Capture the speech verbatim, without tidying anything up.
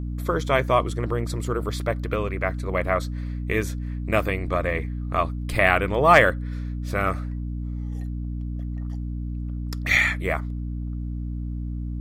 first I thought was going to bring some sort of respectability back to the White House is nothing but a, well, cad and a liar. So, yeah.